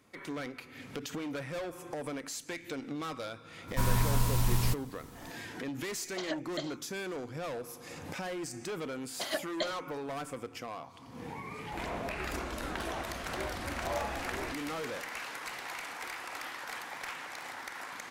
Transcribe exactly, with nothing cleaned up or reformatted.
link between the health of an expectant mother and the health of their children. Investing in good maternal health pays dividends throughout the life of a child. You know that.